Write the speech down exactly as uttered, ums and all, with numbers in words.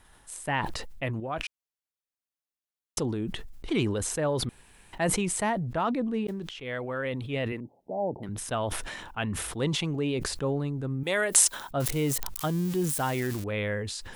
sat and watched the resolute, pitiless salesman as he sat doggedly in the chair wherein he had installed himself, unflinchingly extolling the merits of his undesired wares,